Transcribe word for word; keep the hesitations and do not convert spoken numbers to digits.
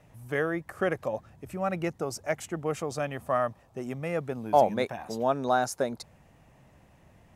Very critical if you want to get those extra bushels on your farm that you may have been losing oh, in the past. Oh, one last thing.